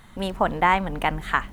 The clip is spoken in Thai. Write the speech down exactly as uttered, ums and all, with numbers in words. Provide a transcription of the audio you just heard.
มีผลได้เหมือนกันค่ะ